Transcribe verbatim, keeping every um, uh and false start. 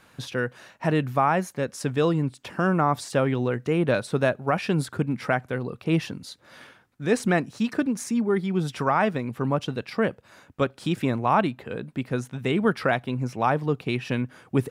Minister had advised that civilians turn off cellular data so that Russians couldn't track their locations. This meant he couldn't see where he was driving for much of the trip, but Keefe and Lottie could because they were tracking his live location with